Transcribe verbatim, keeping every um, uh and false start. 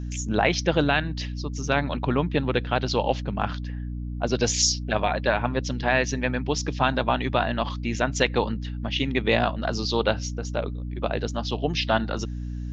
das leichtere Land sozusagen und Kolumbien wurde gerade so aufgemacht. Also das, da war, da haben wir zum Teil, sind wir mit dem Bus gefahren, da waren überall noch die Sandsäcke und Maschinengewehr und also so, dass, dass da überall das noch so rumstand. Also